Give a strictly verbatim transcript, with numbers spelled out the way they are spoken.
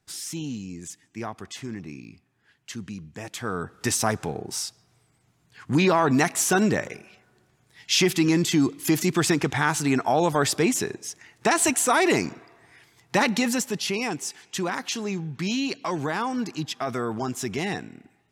seize the opportunity to be better disciples. We are next Sunday shifting into fifty percent capacity in all of our spaces. That's exciting. That gives us the chance to actually be around each other once again.